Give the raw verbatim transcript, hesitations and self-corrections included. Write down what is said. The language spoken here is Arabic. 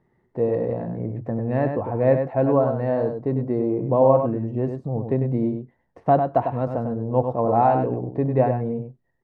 ت- يعني فيتامينات وحاجات حلوة ان هي تدي باور للجسم، وتدي تفتح مثلا المخ او العقل، وتدي يعني